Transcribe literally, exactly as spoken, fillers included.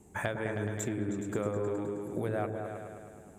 having to go without